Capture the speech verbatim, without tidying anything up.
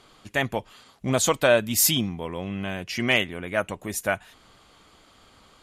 Il tempo una sorta di simbolo, un cimelio legato a questa